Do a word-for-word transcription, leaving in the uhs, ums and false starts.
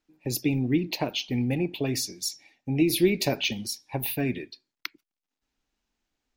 has been retouched in many places and these retouchings have faded.